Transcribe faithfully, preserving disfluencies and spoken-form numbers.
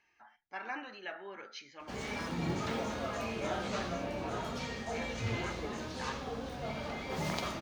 Parlando di lavoro, ci sono stati